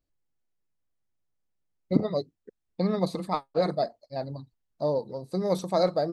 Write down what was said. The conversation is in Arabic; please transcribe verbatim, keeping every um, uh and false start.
فيلم م- فيلم مصروف عليه أربعين يعني ما- اه فيلم مصروف عليه أربعين